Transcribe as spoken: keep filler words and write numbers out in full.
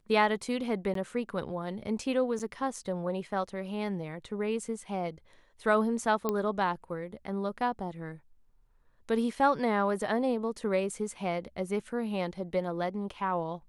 The attitude had been a frequent one, and Tito was accustomed when he felt her hand there to raise his head, throw himself a little backward, and look up at her. But he felt now as unable to raise his head as if her hand had been a leaden cowl.